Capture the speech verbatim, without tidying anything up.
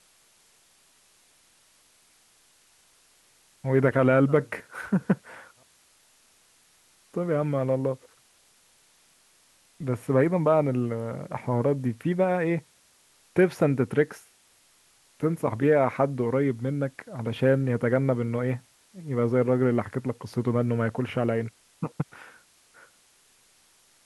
وايدك على قلبك. طب يا عم على الله. بس بعيدا بقى عن الحوارات دي، في بقى ايه تيبس اند تريكس تنصح بيها حد قريب منك علشان يتجنب انه ايه يبقى زي الراجل اللي حكيت لك قصته ده، انه ما ياكلش على عينه؟